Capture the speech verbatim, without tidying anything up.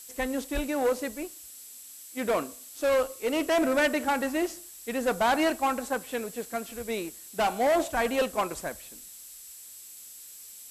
Can you still give O C P? You don't. So anytime rheumatic heart disease, it is a barrier contraception which is considered to be the most ideal contraception.